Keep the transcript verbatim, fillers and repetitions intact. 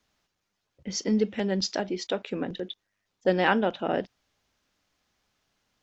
As independent studies documented, the Neanderthals